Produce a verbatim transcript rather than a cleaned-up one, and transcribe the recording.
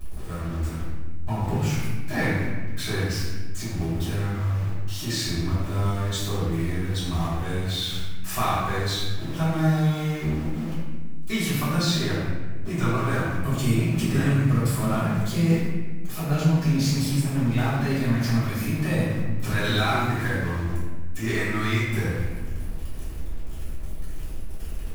Όπως, ε, ξέρεις, τσιμπούκια, χυσίματα, ιστορίες, μάπες, φάπες. Ήταν... είχε φαντασία. Ήταν ωραίο. Οκ, okay, και την είναι η πρώτη φορά και φαντάζομαι ότι συνεχίζετε να μιλάτε για να ξαναβρεθείτε. Τρελάθηκα εγώ. Τι εννοείται.